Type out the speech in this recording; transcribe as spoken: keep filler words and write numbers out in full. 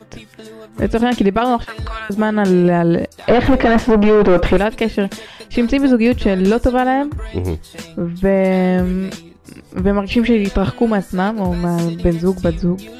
לצורך העניין, כי דיברנו עכשיו כל הזמן על, על איך להיכנס לזוגיות או תחילת קשר, שנמצאים בזוגיות שלא טובה להם, ו... ומרגישים שהתרחקו מעצמם או מהבן זוג, בת זוג.